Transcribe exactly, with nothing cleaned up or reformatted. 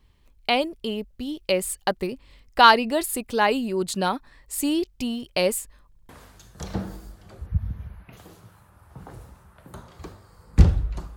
N A P S ਅਤੇ ਕਾਰੀਗਰ ਸਿਖਲਾਈ ਯੋਜਨਾ ਸੀ ਟੀ ਐੱਸ